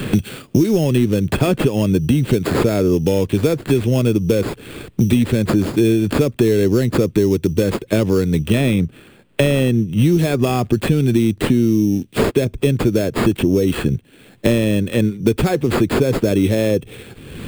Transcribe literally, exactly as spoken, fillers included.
we won't even touch on the defensive side of the ball because that's just one of the best defenses. It's up there. It ranks up there with the best ever in the game. And you have the opportunity to step into that situation. And and the type of success that he had,